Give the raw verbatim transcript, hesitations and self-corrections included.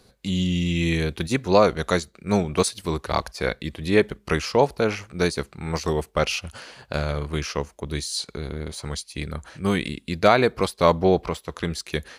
І тоді була якась, ну, досить велика акція. І тоді я прийшов теж, десь, можливо, вперше е, вийшов кудись е, самостійно. Ну і, і далі просто або просто кримські